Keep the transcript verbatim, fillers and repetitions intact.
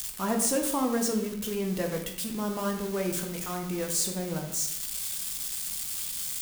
I had so far resolutely endeavoured to keep my mind away from the idea of surveillance.